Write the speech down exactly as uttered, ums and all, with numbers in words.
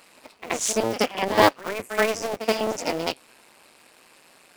seem to end up rephrasing things and make